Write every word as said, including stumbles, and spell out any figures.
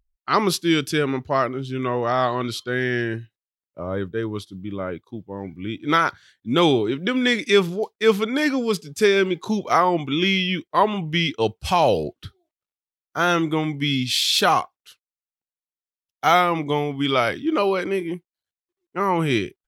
I'ma still tell my partners, you know, I understand uh, if they was to be like, Coop, I don't believe. Not no, if them nigga, if if a nigga was to tell me, Coop, I don't believe you, I'm gonna be appalled. I'm gonna be shocked. I'm gonna be like, you know what, nigga? Go ahead.